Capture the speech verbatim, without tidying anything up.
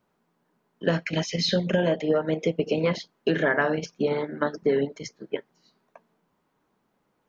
Las clases son relativamente pequeñas y rara vez tienen más de veinte estudiantes.